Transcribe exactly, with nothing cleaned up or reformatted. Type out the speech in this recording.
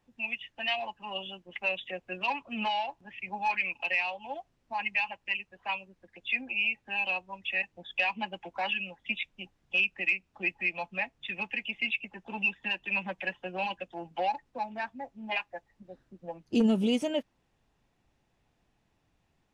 Момичета няма да продължат за следващия сезон, но да си говорим реално. Това ни бяха целите само да се качим и се радвам, че успяхме да покажем на всички хейтери, които имахме, че въпреки всичките трудности, които имахме през сезона като отбор, то умяхме някак да стигнем. И навлизане